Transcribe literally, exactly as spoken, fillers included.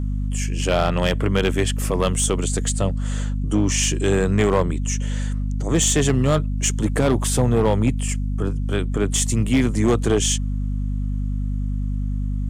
Já não é a primeira vez que falamos sobre esta questão dos uh, neuromitos. Talvez seja melhor explicar o que são neuromitos para, para, para distinguir de outras